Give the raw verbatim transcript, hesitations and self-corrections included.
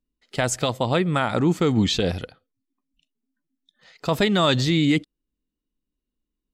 که از کافه های معروف بوشهره. کافه ناجی یک